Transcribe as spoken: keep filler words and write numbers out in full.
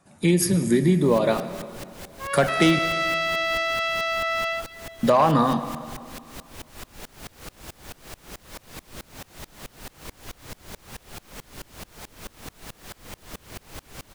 ਇਸ ਵਿਧੀ ਦੁਆਰਾ ਖੱਟੀ ਦਾ ਨਾਂ